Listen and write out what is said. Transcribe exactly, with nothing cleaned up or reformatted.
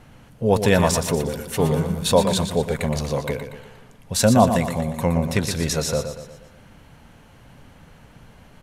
Återigen massa frågor, frågor saker som påpekar massa saker. Och sen allting kommer kom till så visar sig att